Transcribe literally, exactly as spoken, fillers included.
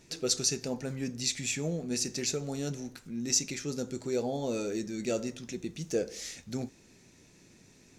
parce que c'était en plein milieu de discussion, mais c'était le seul moyen de vous laisser quelque chose d'un peu cohérent euh, et de garder toutes les pépites. Donc